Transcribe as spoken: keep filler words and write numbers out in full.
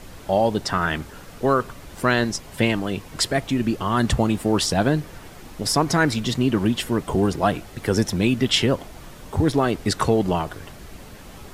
all the time. Work, friends, family expect you to be on twenty-four seven. Well, sometimes you just need to reach for a Coors Light because it's made to chill. Coors Light is cold lagered.